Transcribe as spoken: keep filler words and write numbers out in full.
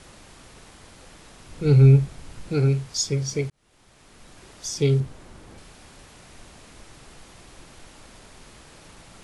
Uhum. Uhum. Sim, sim. Sim.